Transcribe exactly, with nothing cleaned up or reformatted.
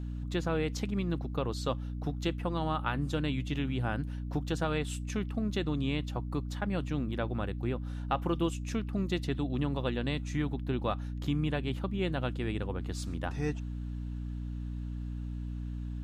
국제사회의 책임있는 국가로서 국제평화와 안전의 유지를 위한 국제사회 수출 통제 논의에 적극 참여 중이라고 말했고요. 앞으로도 수출 통제 제도 운영과 관련해 주요국들과 긴밀하게 협의해 나갈 계획이라고 밝혔습니다. 대...